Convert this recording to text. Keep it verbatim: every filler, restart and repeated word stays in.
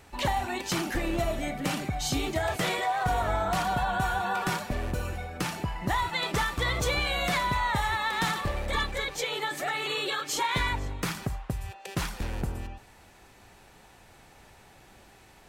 Encouraging creatively, she does it all. Loving Doctor Gina, Doctor Gina's Radio Chat.